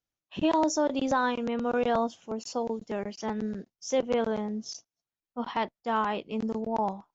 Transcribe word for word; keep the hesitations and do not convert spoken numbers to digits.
He also designed memorials for soldiers and civilians who had died in the war.